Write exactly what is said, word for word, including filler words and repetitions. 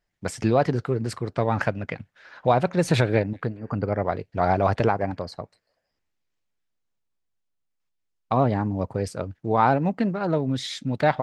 بس دلوقتي ديسكورد ديسكورد طبعا خد مكانه. هو على فكره لسه شغال، ممكن ممكن تجرب عليه لو لو هتلعب يعني انت واصحابك. اه يا عم هو كويس قوي، وممكن بقى لو مش متاح